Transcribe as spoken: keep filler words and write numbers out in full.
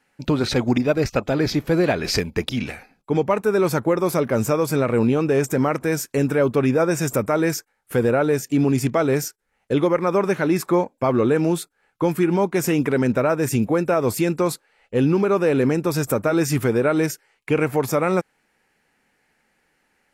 de seguridad estatales y federales en Tequila. Como parte de los acuerdos alcanzados en la reunión de este martes entre autoridades estatales, federales y municipales, el gobernador de Jalisco, Pablo Lemus, confirmó que se incrementará de cincuenta a doscientos el número de elementos estatales y federales que reforzarán la